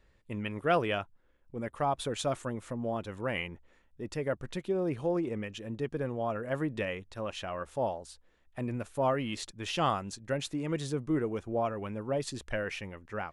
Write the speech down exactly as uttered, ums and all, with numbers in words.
In Mingrelia, when the crops are suffering from want of rain, they take a particularly holy image and dip it in water every day till a shower falls. And in the Far East, the Shans drench the images of Buddha with water when the rice is perishing of drought.